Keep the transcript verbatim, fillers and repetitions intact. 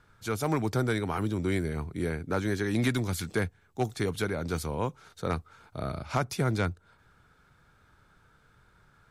저 쌈을 못한다니까 마음이 좀 놓이네요. 예, 나중에 제가 인계동 갔을 때 꼭 제 옆자리에 앉아서 저랑 아, 하티 한 잔